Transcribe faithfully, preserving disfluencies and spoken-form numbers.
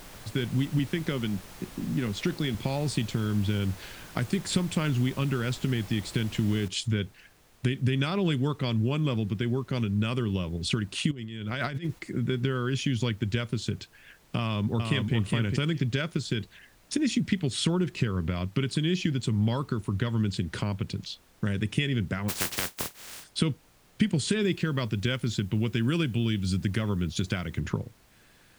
that we, we think of in, you know, strictly in policy terms. And I think sometimes we underestimate the extent to which that they, they not only work on one level, but they work on another level, sort of queuing in. I, I think that there are issues like the deficit um, or campaign um, or finance. Campaign. I think the deficit, it's an issue people sort of care about, but it's an issue that's a marker for government's incompetence, right? They can't even balance their checkbook. So people say they care about the deficit, but what they really believe is that the government's just out of control.